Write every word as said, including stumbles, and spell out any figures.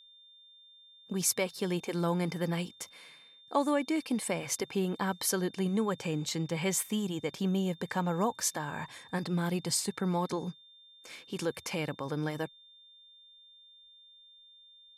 We speculated long into the night, although I do confess to paying absolutely no attention to his theory that he may have become a rock star and married a supermodel. He'd look terrible in leather.